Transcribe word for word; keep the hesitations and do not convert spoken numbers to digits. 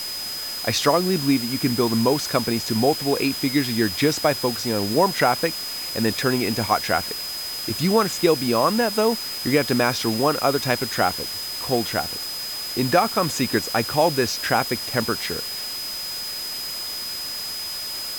I strongly believe that you can build most companies to multiple eight figures a year just by focusing on warm traffic and then turning it into hot traffic. If you want to scale beyond that though, you're going to have to master one other type of traffic, cold traffic. In Dot-Com Secrets, I call this traffic temperature.